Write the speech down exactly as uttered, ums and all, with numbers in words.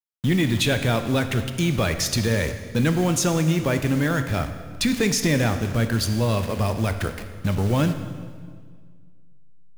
You need to check out Lectric E-Bikes today, the number one selling e-bike in America. Two things stand out that bikers love about Lectric. Number one,